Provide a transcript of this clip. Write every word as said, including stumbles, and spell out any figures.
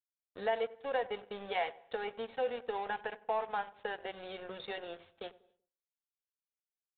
La lettura del biglietto è di solito una performance degli illusionisti.